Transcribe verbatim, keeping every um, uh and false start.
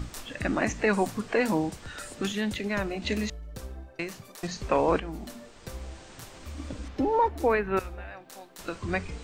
É mais terror por terror. Os de antigamente eles tinham uma história, uma coisa, né? Um ponto, como é que